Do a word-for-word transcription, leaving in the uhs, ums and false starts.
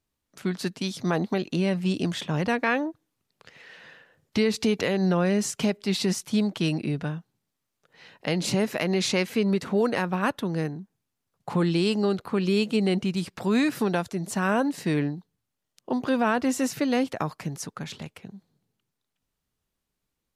Fühlst du dich manchmal eher wie im Schleudergang? Dir steht ein neues, skeptisches Team gegenüber. Ein Chef, eine Chefin mit hohen Erwartungen. Kollegen und Kolleginnen, die dich prüfen und auf den Zahn fühlen. Und privat ist es vielleicht auch kein Zuckerschlecken.